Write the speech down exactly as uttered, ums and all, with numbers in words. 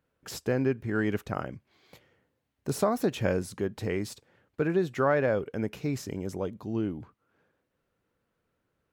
extended period of time. The sausage has good taste, but it is dried out and the casing is like glue.